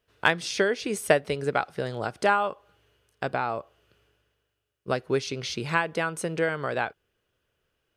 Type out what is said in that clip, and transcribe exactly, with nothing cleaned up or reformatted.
I'm sure she said things about feeling left out, about like wishing she had Down syndrome, or that